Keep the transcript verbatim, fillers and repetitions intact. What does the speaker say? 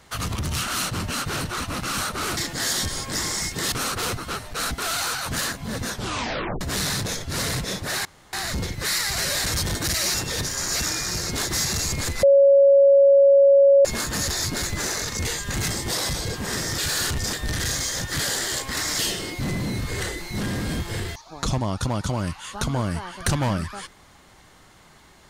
Come on, come on, come on, come on, come on.